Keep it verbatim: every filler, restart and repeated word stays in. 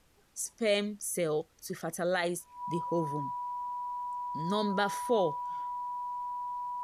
sperm cell to fertilize the ovum. Number four,